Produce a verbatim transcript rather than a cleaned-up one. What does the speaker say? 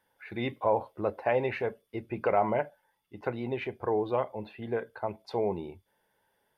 schrieb auch lateinische Epigramme, italienische Prosa und viele Canzoni.